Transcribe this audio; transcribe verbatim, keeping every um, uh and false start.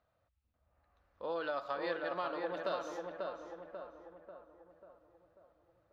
Hola Javier, mi hermano, ¿cómo estás? ¿Cómo estás? ¿Cómo estás?